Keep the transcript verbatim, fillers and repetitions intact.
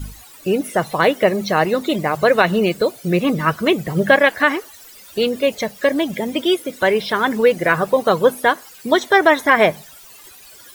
इन सफाई कर्मचारियों की लापरवाही ने तो मेरे नाक में दम कर रखा है। इनके चक्कर में गंदगी से परेशान हुए ग्राहकों का गुस्सा मुझ पर बरसा है।